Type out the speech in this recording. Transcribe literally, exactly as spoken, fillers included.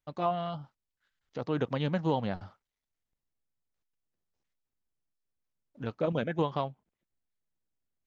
Nó có cho tôi được bao nhiêu mét vuông nhỉ? Được cỡ mười mét vuông không?